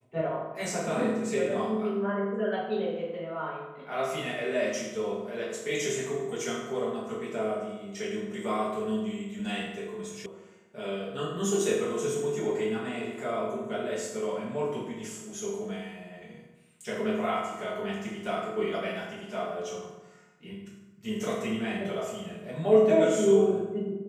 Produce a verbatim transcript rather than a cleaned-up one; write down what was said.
Però Esattamente, sì, no, ovviamente a rimane pure alla fine che te ne vai. alla fine è lecito, è le- specie se comunque c'è ancora una proprietà di, cioè di un privato, non di, di un ente, come succede. Eh, non, non so se è per lo stesso motivo che in America o comunque all'estero è molto più diffuso come, cioè come pratica, come attività, che poi, vabbè, è un'attività, diciamo, in- di intrattenimento alla fine. E molte Eh sì, persone, sì.